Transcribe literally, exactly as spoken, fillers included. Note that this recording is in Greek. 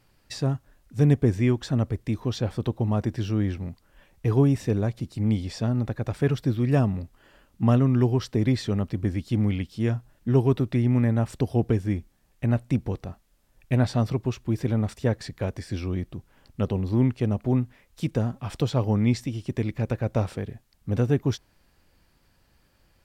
Ίσα δεν επεδίωξα να πετύχω σε αυτό το κομμάτι της ζωής μου. Εγώ ήθελα και κυνήγησα να τα καταφέρω στη δουλειά μου, μάλλον λόγω στερήσεων από την παιδική μου ηλικία, λόγω του ότι ήμουν ένα φτωχό παιδί, ένα τίποτα. Ένας άνθρωπος που ήθελε να φτιάξει κάτι στη ζωή του, να τον δουν και να πούν «Κοίτα, αυτός αγωνίστηκε και τελικά τα κατάφερε». Μετά τα είκοσι